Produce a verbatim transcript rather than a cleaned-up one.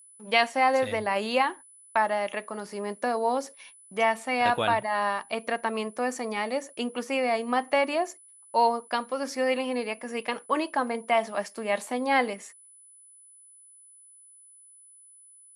ya sea desde Sí, la I A para el reconocimiento de voz, ya tal sea cual. para el tratamiento de señales, inclusive hay materias o campos de estudio de la ingeniería que se dedican únicamente a eso, a estudiar señales.